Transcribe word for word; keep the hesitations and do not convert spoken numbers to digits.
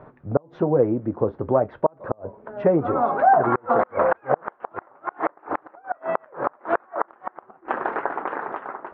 melts away because the black spot card changes to the ace of clubs.